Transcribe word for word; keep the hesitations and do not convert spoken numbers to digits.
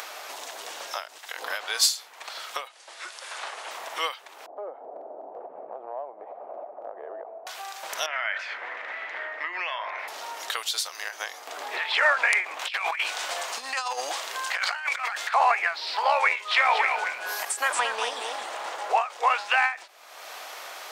Alright, gotta grab this. Huh. Huh. What's wrong with me? Okay, here we go. Alright. Moving along. Coach says something here, I think. Is your name Joey? No. Because I'm going to call you Slowy Joey. That's not my name. What was that?